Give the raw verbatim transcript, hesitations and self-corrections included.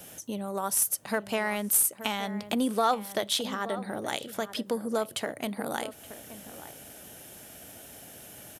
you know, lost her parents and any love that she had in her life, like people who loved her in her life.